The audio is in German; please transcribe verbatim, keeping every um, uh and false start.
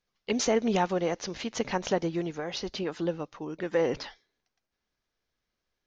Im selben Jahr wurde er zum Vizekanzler der University of Liverpool gewählt.